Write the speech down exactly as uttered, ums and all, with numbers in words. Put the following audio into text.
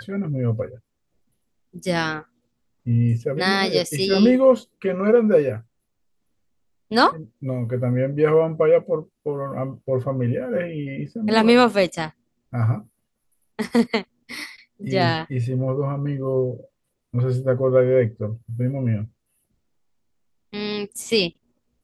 vacaciones me iba para allá. Ya. Y hice amigos, Nada, yo hice sí. amigos que no eran de allá, ¿No? no, que también viajaban para allá por, por, am- por familiares y hice En la amigos. misma fecha. Ajá. Y Ya. hicimos dos amigos, no sé si te acuerdas de Héctor, el primo mío. Mm, sí.